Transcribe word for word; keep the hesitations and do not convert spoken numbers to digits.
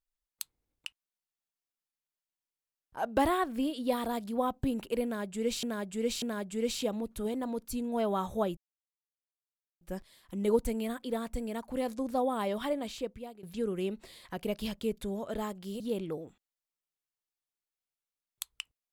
Barathi ya rangi wa pink ĩrĩ na njuĩrĩ na njuĩrĩ na njuĩrĩ cia mũtwe na mũting'oe wa white nĩ gũteng'era irateng'era kũrĩa thutha wayo harĩ na shape ya gĩthiũrũrĩ kĩrĩa kĩhakĩtwo rangi yellow.